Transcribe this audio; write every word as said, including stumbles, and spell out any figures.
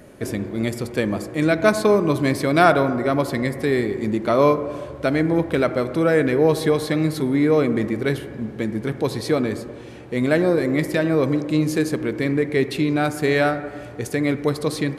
en estos temas. En la caso nos mencionaron, digamos, en este indicador, también vemos que la apertura de negocios se han subido en veintitrés, veintitrés posiciones. En, el año, en este año dos mil quince se pretende que China sea, esté en el puesto ciento